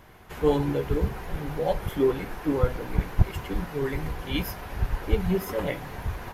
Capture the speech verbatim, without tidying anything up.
from the door and walked slowly toward the gate, still holding the keys in his hand.